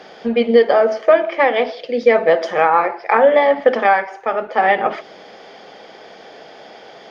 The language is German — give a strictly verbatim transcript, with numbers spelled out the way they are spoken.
bindet als völkerrechtlicher Vertrag alle Vertragsparteien auf